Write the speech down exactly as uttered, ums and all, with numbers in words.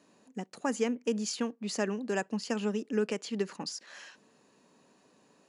la troisième édition du Salon de la conciergerie locative de France.